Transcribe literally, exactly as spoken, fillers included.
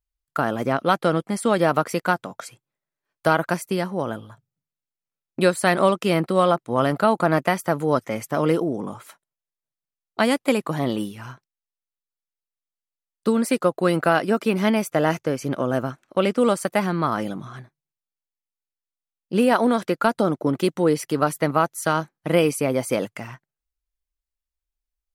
kukkailla ja latonut ne suojaavaksi katoksi, tarkasti ja huolella. Jossain olkien tuolla puolen kaukana tästä vuoteesta oli Ulof. Ajatteliko hän liiaa? Tunsiko, kuinka jokin hänestä lähtöisin oleva oli tulossa tähän maailmaan? Lia unohti katon, kun kipu iski vasten vatsaa, reisiä ja selkää.